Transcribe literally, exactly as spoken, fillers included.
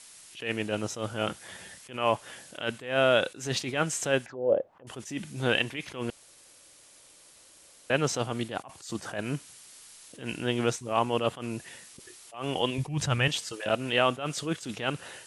Jamie Lannister, ja. Genau. Äh, der sich die ganze Zeit so im Prinzip eine Entwicklung der Lannister-Familie abzutrennen. In einem gewissen Rahmen oder von Rang und ein guter Mensch zu werden. Ja, und dann zurückzukehren.